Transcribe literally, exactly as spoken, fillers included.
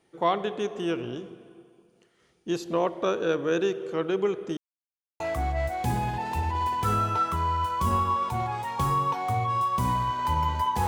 quantity theory is not a, a very credible theory.